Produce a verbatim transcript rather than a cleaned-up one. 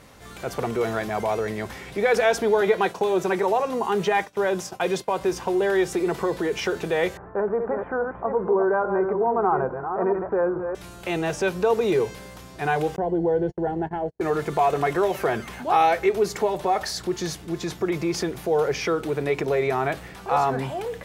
That's what I'm doing right now, bothering you. You guys asked me where I get my clothes, and I get a lot of them on Jack Threads. I just bought this hilariously inappropriate shirt today. It has a picture of a blurred out naked woman on it, and it says N S F W. And I will probably wear this around the house in order to bother my girlfriend. Uh, it was twelve bucks, which is which is pretty decent for a shirt with a naked lady on it. Um,